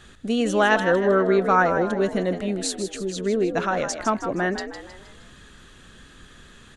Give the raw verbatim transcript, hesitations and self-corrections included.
These latter were reviled with an abuse which was really the highest compliment.